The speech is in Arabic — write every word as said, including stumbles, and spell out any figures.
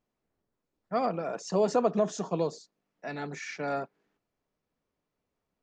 اه لا، بس هو ثبت نفسه خلاص. انا مش